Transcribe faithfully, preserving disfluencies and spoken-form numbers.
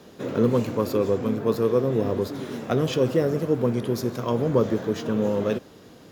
الان بانک پاسارگاد بانک پاسارگاد هم رو حواس. الان شاکی از اینکه خب بانک توسعه تعاون باید بیاد پشت ما، ولی